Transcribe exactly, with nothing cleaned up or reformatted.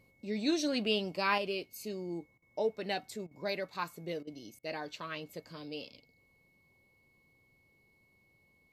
you're usually being guided to open up to greater possibilities that are trying to come in.